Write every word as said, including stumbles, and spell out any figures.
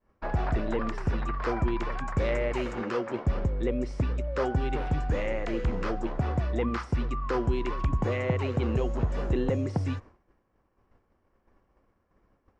Then let me see you throw it if you bad and you know it. Let me see you throw it if you bad and you know it. Let me see you throw it if you bad and you know it. Then let me see.